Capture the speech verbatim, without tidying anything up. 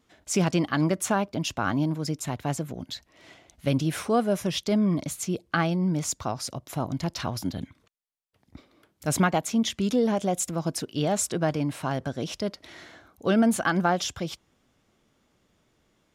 Sie hat ihn angezeigt in Spanien, wo sie zeitweise wohnt. Wenn die Vorwürfe stimmen, ist sie ein Missbrauchsopfer unter Tausenden. Das Magazin Spiegel hat letzte Woche zuerst über den Fall berichtet. Ulmens Anwalt spricht